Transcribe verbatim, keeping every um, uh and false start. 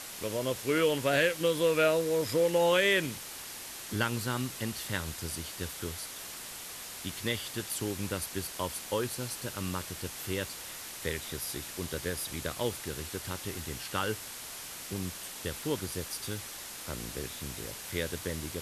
Für seine früheren Verhältnisse werden wir schon noch reden. Langsam entfernte sich der Fürst. Die Knechte zogen das bis aufs Äußerste ermattete Pferd, welches sich unterdes wieder aufgerichtet hatte, in den Stall, und der Vorgesetzte, an welchen der pferdebändige